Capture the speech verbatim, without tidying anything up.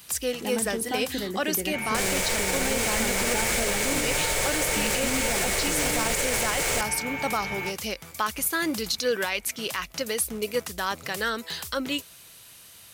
Scale के ज़लज़ले और उसके बाद के झटकों में गाने में और उसके पच्चीस हजार से ज़ायद क्लासरूम तबाह हो गए थे। पाकिस्तान डिजिटल राइट्स की एक्टिविस्ट निगत दाद का नाम अमरीका